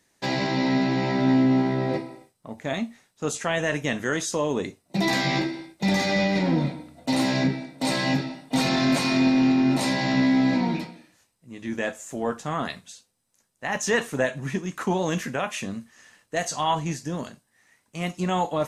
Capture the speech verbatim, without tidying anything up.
Okay, so let's try that again very slowly. And you do that four times. That's it for that really cool introduction. That's all he's doing. And, you know,